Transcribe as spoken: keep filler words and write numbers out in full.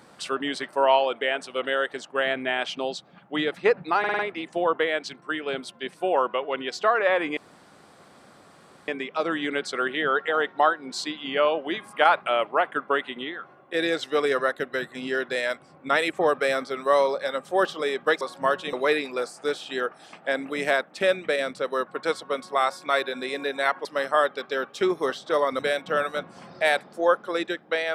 For Music for All and Bands of America's Grand Nationals. We have hit ninety-four bands in prelims before, but when you start adding in the other units that are here, Eric Martin, C E O, we've got a record-breaking year. It is really a record-breaking year, Dan. ninety-four bands enroll, and unfortunately it breaks us marching waiting list this year. And we had ten bands that were participants last night in the Indianapolis. My heart that there are two who are still on the band tournament. Add four collegiate bands.